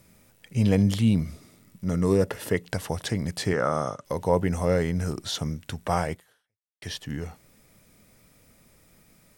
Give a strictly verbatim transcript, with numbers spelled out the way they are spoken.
en eller anden lim, når noget er perfekt, der får tingene til at, at gå op i en højere enhed, som du bare ikke kan styre.